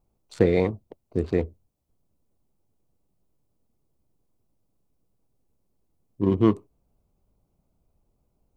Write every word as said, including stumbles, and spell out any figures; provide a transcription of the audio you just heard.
Sí, sí, sí. Ujú.